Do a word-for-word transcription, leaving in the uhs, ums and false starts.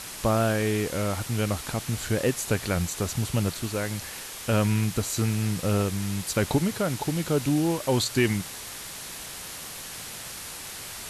bei, äh, hatten wir noch Karten für Elsterglanz, das muss man dazu sagen. Ähm, das sind ähm, zwei Komiker, ein Komiker-Duo aus dem